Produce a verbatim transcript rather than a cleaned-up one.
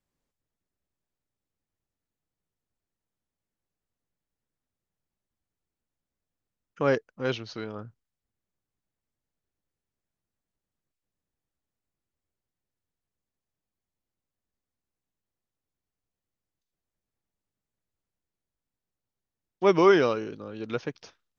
Ouais, ouais, je me souviens. Ouais. Ouais, bah oui, il y a, non, il y a de l'affect.